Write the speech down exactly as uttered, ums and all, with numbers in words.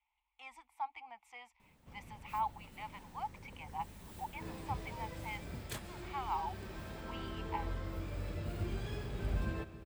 Is it something that says, this is how we live and work together? Or is it something that says, this is how we as